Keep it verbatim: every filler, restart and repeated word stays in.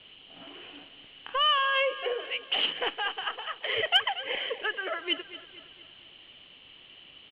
Hi! That will hurt me to